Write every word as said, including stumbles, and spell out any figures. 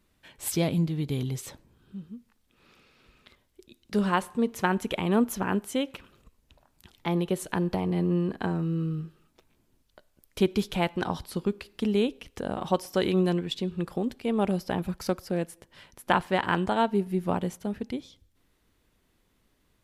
sehr individuell ist. Du hast mit zwanzig einundzwanzig einiges an deinen ähm, Tätigkeiten auch zurückgelegt. Hat es da irgendeinen bestimmten Grund gegeben oder hast du einfach gesagt, so jetzt, jetzt darf wer anderer? Wie, wie war das dann für dich?